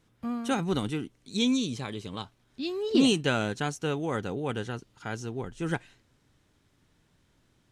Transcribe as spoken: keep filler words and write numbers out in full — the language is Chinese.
嗯，这还不懂，就是音译一下就行了。音译 need just word word just has word， 就是